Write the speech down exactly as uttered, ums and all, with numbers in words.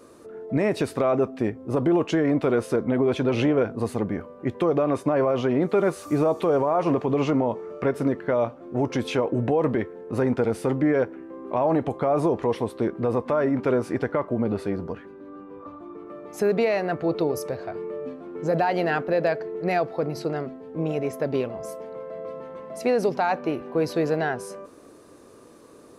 neće stradati za bilo čije interese, nego da će da žive za Srbiju. I to je danas najvažniji interes i zato je važno da podržimo predsjednika Vučića u borbi za interes Srbije, a on je pokazao u prošlosti da za taj interes itekako ume da se izbori. Srbija je na putu uspeha. Za dalji napredak neophodni su nam mir i stabilnost. Svi rezultati koji su iza nas